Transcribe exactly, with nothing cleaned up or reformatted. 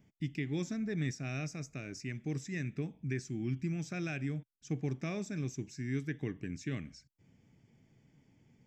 y que gozan de mesadas hasta de cien por ciento de su último salario soportados en los subsidios de Colpensiones.